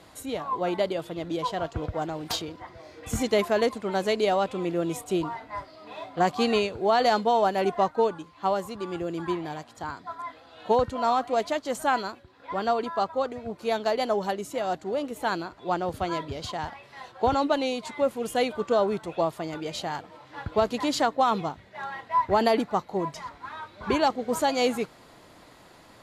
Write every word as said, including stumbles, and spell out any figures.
sia wa idadi ya wafanyabiashara tuliokuwa nao nchini. Sisi taifa letu tuna zaidi ya watu milioni sitini. Lakini wale ambao wanalipa kodi hawazidi milioni mbili na laki tano. Kwa hiyo tuna watu wachache sana wanaolipa kodi ukiangalia na uhalisia watu wengi sana wanaofanya biashara. Kwa hiyo naomba nichukue fursa hii kutoa wito kwa wafanyabiashara kuhakikisha kwamba wanalipa kodi bila kukusanya hizi